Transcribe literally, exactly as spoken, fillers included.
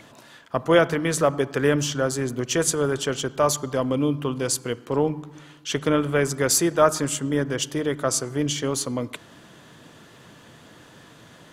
Apoi a trimis la Betleem și le-a zis, duceți-vă de cercetați cu deamănuntul despre prunc și când îl veți găsi, dați-mi și mie de știre ca să vin și eu să mă închin.